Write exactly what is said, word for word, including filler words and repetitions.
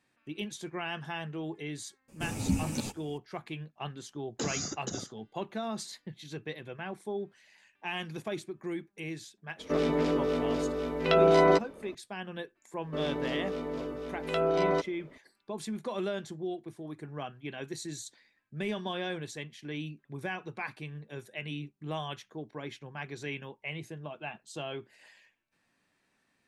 The Instagram handle is Matt's underscore trucking underscore great underscore podcast, which is a bit of a mouthful. And the Facebook group is Matt's Trucking Podcast. We shall hopefully expand on it from uh, there, perhaps from YouTube. But obviously, we've got to learn to walk before we can run. You know, this is me on my own, essentially, without the backing of any large corporation or magazine or anything like that. So